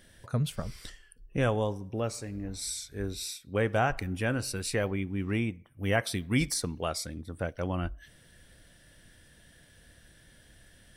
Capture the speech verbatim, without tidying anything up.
comes from. Yeah, well, the blessing is is way back in Genesis. Yeah, we we read we actually read some blessings. In fact, I want to